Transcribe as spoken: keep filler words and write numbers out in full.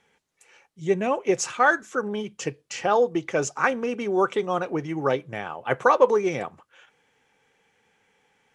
You know, it's hard for me to tell because I may be working on it with you right now. I probably am.